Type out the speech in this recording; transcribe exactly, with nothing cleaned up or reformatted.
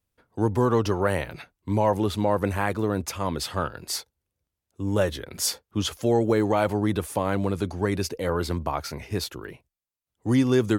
Roberto Duran, Marvelous Marvin Hagler, and Thomas Hearns. Legends, whose four-way rivalry defined one of the greatest eras in boxing history. Relive their